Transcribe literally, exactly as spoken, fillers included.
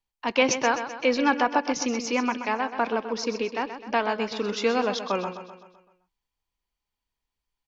Aquesta és una etapa que s'inicia marcada per la possibilitat de la dissolució de l'escola.